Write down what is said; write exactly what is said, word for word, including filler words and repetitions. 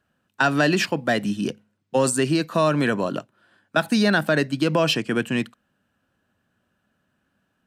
اولیش خب بدیهیه، بازدهی کار میره بالا. وقتی یه نفر دیگه باشه که بتونید